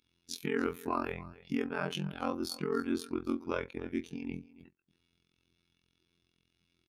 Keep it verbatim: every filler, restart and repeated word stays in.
Fear of flying, he imagined how the stewardess would look like in a bikini.